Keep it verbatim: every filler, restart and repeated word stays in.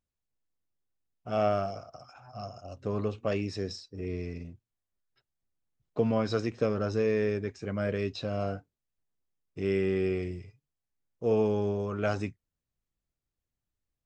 a, a- a todos los países, eh, como esas dictaduras de, de extrema derecha, eh, o las, dic-